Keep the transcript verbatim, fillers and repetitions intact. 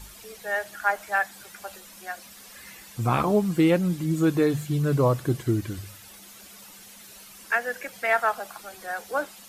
diese Streitjagd zu protestieren. Warum werden diese Delfine dort getötet? Also es gibt mehrere Gründe.